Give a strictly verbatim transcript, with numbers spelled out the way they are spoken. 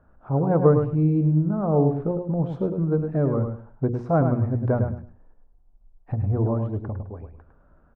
However, he now felt more certain than ever that Simon had done it, and he lodged a complaint.